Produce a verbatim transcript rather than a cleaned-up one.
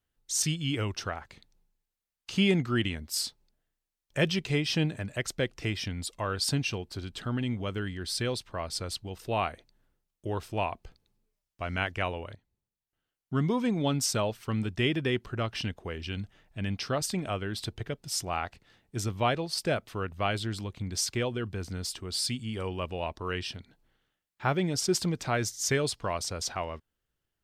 C E O track. Key ingredients. Education and expectations are essential to determining whether your sales process will fly or flop. By Matt Galloway. Removing oneself from the day-to-day production equation and entrusting others to pick up the slack is a vital step for advisors looking to scale their business to a C E O-level operation. Having a systematized sales process, however,